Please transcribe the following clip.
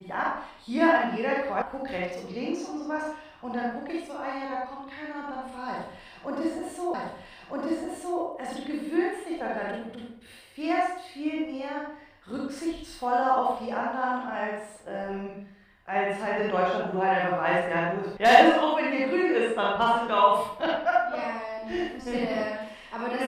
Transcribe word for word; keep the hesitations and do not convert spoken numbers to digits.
Ja, hier an jeder Kreuz, guck rechts und links und sowas und dann gucke ich so, ah ja, da kommt keiner und dann fahre ich. Und das ist so, und das ist so, also du gewöhnst dich daran, du, du fährst viel mehr rücksichtsvoller auf die anderen als, ähm, als halt in Deutschland, wo du halt einfach weißt, ja, gut. Ja, also auch wenn hier grün ist, dann pass ich auf. Ja, das ist, äh, aber das